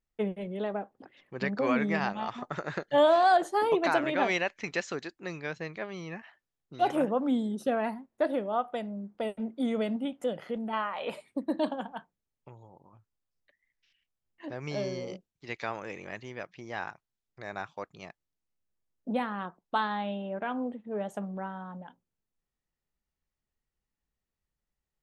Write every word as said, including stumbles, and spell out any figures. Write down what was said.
อย่างอย่างนี้เลยแบบมันจะมันก็มีกลัวทุกอย่างเหรนะอ เออใช่ โอมันกาสมันก็จะมีแบบมีนะถึงจะศูนย์จุดหนึ่งเปอร์เซ็นต์ก็มีนะอย่างก็งี้ปะถือว่ามีใช่ไหมก็ถือว่าเป็นเป็นอีเวนท์ที่เกิดขึ้นได้ โอ้โหแล้วมีเออกิจกรรมอื่นอีกไหมที่แบบพี่อยากในอนาคตเนี้ยอยากไปร่องเรือสำราญอ่ะ